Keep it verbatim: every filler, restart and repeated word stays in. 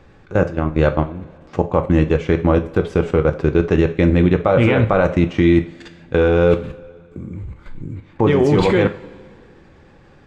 Lehet, hogy Angliában fog kapni egy esélyt, majd többször felvetődött egyébként, még ugye Pár, Paratici uh, pozícióba.